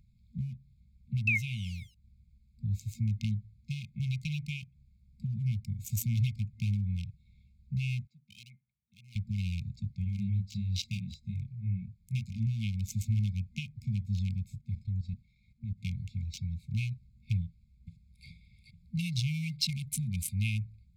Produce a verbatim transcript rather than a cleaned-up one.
デザインを進めていって、まあ、なかなかこううまく進まなかったような、で、ちょっとあれ、あれやこれやちょっと寄り道したりして、うん、なんか思うように進まなかったくがつじゅうがつっていう感じだったような気がしますね。はい。で、じゅういちがつですね。